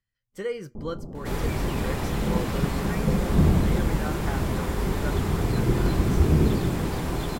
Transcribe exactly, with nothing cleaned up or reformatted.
Today's Bloodsport tips and tricks involve those strange may or may not have no special protections.